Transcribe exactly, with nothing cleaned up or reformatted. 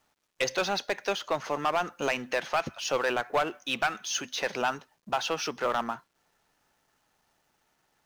Estos aspectos conformaban la interfaz sobre la cual Iván Sutherland basó su programa.